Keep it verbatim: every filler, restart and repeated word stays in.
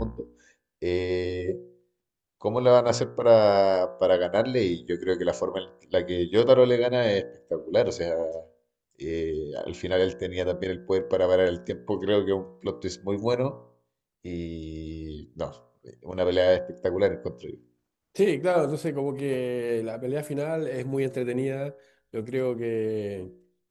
mundo. Eh, ¿Cómo le van a hacer para, para ganarle? Y yo creo que la forma en la que Jotaro le gana es espectacular. O sea, eh, al final él tenía también el poder para parar el tiempo. Creo que es un plot twist muy bueno. Y no, una pelea espectacular encuentro yo. Sí, claro, entonces como que la pelea final es muy entretenida. Yo creo que